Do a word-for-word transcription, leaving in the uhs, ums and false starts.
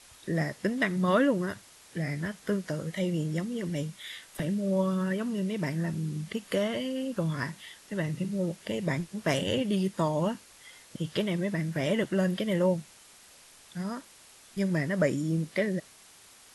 là tính năng mới luôn á, là nó tương tự, thay vì giống như mình phải mua, giống như mấy bạn làm thiết kế đồ họa, mấy bạn phải mua một cái bản vẽ digital á, thì cái này mấy bạn vẽ được lên cái này luôn đó. Nhưng mà nó bị cái